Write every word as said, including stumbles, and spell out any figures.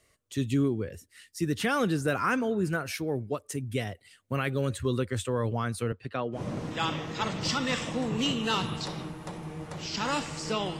to do it with. See, the challenge is that I'm always not sure what to get when I go into a liquor store or a wine store to pick out wine. در پرچم خونینت شرف زاد